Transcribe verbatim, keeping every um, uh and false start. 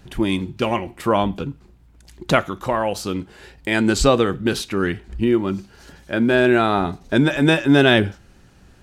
between Donald Trump and Tucker Carlson and this other mystery human. And then, uh, and, th- and then, and then I